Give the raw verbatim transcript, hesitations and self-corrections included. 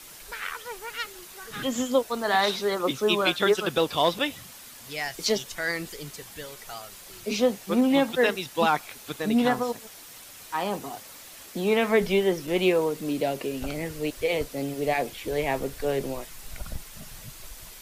This is the one that I actually have a clue. He, he, he turns into Bill Cosby? Yes, it's just, he turns into Bill Cosby. It's just, but, you but, never... But then he's black, but then he you never, I am black. You never do this video with me ducking, and if we did, then we'd actually have a good one.